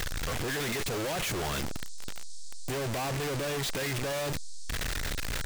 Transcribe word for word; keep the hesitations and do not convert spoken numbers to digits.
but we're going to get to watch one. You know Bob Neal, Dave's, Dave's dad?